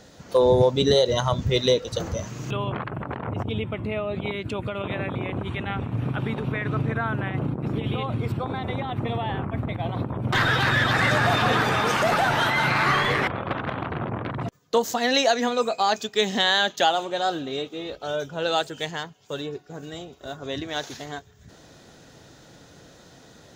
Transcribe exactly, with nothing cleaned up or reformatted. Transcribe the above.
तो वो भी ले रहे हैं, हम फिर लेके चलते हैं। लो इसके लिए पट्टे और ये चोकर वगैरह लिए, ठीक है ना। अभी दोपहर को फिर आना है, इसके लिए तो इसको मैंने याद करवाया पट्टे का ना। तो फाइनली अभी हम लोग आ चुके हैं, चारा वगैरह लेके घर आ चुके हैं, सॉरी घर नहीं हवेली में आ चुके हैं।